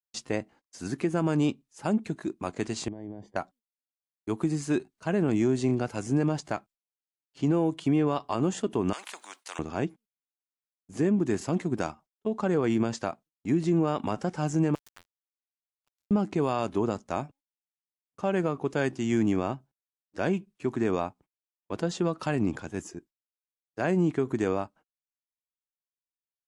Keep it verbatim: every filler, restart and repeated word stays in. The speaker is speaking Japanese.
して続けざまにさんきょく負けてしまいました。翌日、彼の友人が尋ねました。昨日君はあの人と何曲打ったのだい？全部でさんきょくだ、と彼は言いました。友人はまた尋ねました。負けはどうだった？彼が答えて言うには、だいいっきょくでは私は彼に勝てず、だいにきょくでは